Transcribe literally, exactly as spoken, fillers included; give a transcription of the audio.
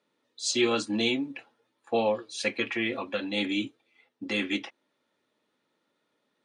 She was named for Secretary of the Navy David H.